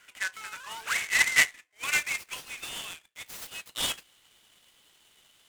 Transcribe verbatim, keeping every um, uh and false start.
Catch to the goalie, and one of these goalies on. It slipped on.